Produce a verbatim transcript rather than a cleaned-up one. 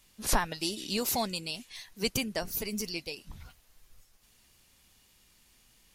Family Euphorinae within the Fringillidae.